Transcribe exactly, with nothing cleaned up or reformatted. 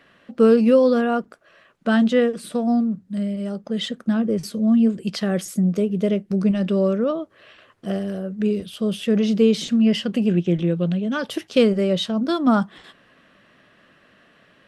Bölge olarak bence son e, yaklaşık neredeyse on yıl içerisinde giderek bugüne doğru e, bir sosyoloji değişimi yaşadı gibi geliyor bana. Genel Türkiye'de yaşandı ama